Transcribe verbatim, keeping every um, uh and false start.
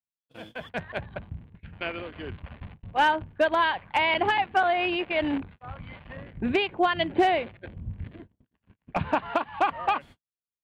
No, they're not good. Well, good luck, and hopefully you can Vic one and two.